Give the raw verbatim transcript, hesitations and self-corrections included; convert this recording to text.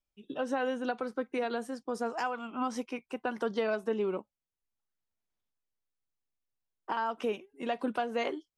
O sea, desde la perspectiva de las esposas, ah, bueno, no sé qué, qué tanto llevas del libro. Ah, ok, ¿y la culpa es de él?